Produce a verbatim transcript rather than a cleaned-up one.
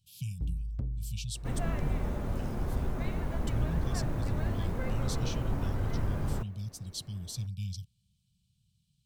FanDuel, the official sportsbook provider. Tournament Classic with a bonus issued and now withdrawable free bets that expire seven days after.